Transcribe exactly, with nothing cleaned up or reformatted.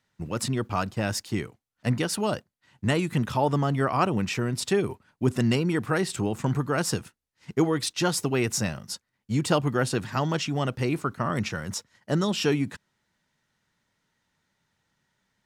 what's in your podcast queue. And guess what? Now you can call them on your auto insurance too with the Name Your Price tool from Progressive. It works just the way it sounds. You tell Progressive how much you want to pay for car insurance, and they'll show you.